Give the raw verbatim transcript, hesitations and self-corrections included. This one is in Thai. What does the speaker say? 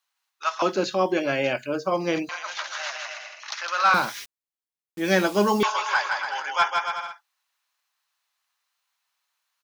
แล้วเขาจะชอบยังไงอ่ะเขาชอบไงใช่ปะล่ะยังไงเราก็ต้องมีคนถ่ายถ่ายโพลด้วยป่ะ